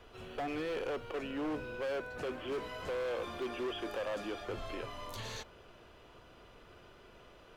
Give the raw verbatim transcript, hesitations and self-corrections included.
Tani për ju dhe të gjithë dëgjuesit të Radio Stelpia.